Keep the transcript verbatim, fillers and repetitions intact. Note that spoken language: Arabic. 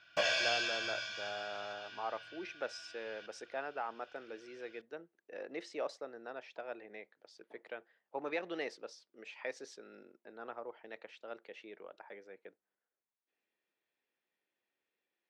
لا، لا، لأ، ده ما أعرفوش بس بس كندا عامةً لذيذة جدًا، آآ، نفسي أصلًا إن أنا أشتغل هناك، بس الفكرة هُم بياخدوا ناس بس مش حاسس إن إن أنا هاروح هناك أشتغل cashier والّا حاجة زي كده.